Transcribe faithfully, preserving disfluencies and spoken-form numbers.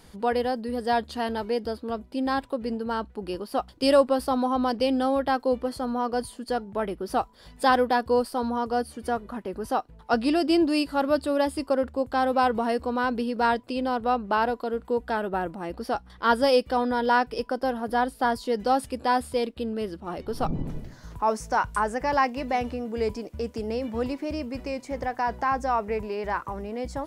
बढेर दुई हजार छयानब्बे दशमलव तीन आठ को बिन्दुमा पुगेको छ। तेह्र उपसमूह मध्ये नौवटाको उपसमूहगत सूचक बढेको छ, चारवटाको समूहगत सूचक घटेको छ। अघिल्लो दिन दुई खर्ब चौरासी करोडको कारोबार भएकोमा बिहिबार तीन अर्ब बाह्र करोडको कारोबार भएको छ। आज एकाउन्न लाख एकहत्तर हजार सात सय दस किता शेयर किनमेज भएको छ। हवस् त आजका लागि ब्याङ्किङ बुलेटिन यति नै। भोलि फेरि वित्तीय क्षेत्रका ताजा अपडेट लिएर आउने नै छौँ।